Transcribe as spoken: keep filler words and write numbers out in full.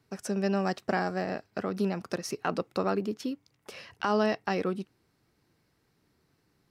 sa chcem venovať práve rodinám, ktoré si adoptovali deti, ale aj rodičom,